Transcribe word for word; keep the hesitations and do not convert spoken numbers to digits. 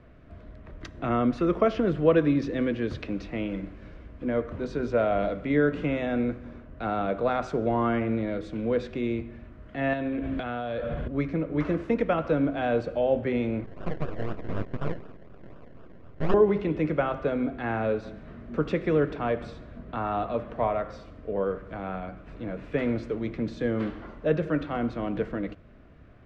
Um, so the question is, what do these images contain? You know, this is a beer can, a glass of wine, you know, some whiskey, and uh, we can we can think about them as all being, or we can think about them as particular types uh, of products or uh, you know, things that we consume at different times on different occasions.